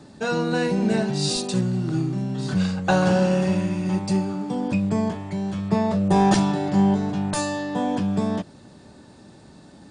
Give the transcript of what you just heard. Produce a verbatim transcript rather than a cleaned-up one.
Willingness to lose, I do.